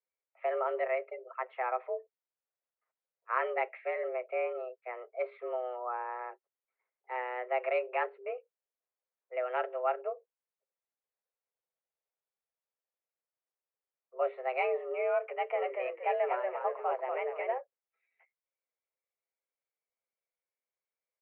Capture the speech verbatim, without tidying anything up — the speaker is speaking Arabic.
فيلم اندر ريتد محدش يعرفه. عندك فيلم تاني كان اسمه ذا جريت جاتسبي، ليوناردو واردو. بص ذا جانجز اوف نيويورك ده كان بيتكلم عن حقبة زمان كده